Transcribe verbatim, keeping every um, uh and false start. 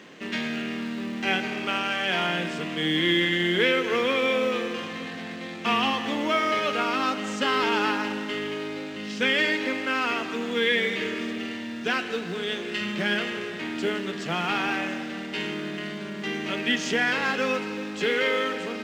And my eyes are mirror of the world outside, thinking of the ways that the wind can turn the tide, and these shadows turn from